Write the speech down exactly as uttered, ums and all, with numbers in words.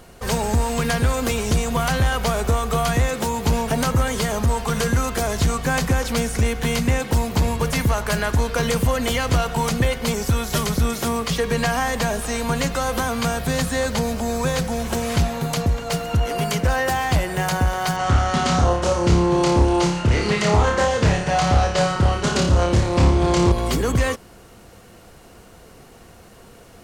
California back would make me so so so so. She been a hide and see money cover my face. E gungu, e gungu. Emi ni dollar ena. Emi ni wanda benda. Adam on the